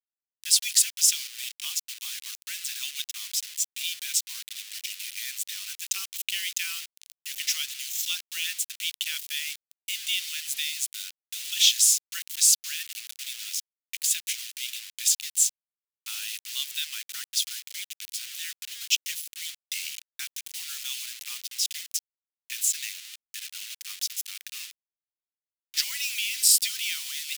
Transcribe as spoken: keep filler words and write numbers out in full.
This week's episode made possible by our friends at Elwood Thompson's, the best market in Virginia, hands down. At the top of Carytown, you can try the new flatbreads, the Beat Cafe, Indian Wednesdays, the delicious breakfast spread, including those exceptional vegan biscuits. I love them. I practice what I preach because I'm there pretty much every day at the corner of Elwood and Thompson Streets, hence the name, and at elwood thompsons dot com. Joining me in studio in